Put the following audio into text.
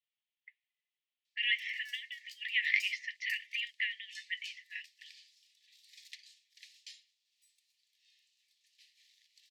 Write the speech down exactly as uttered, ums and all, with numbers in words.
Yr oedd ffynnon y ddŵr iachus yn tarddu o ganol y mynydd fawr.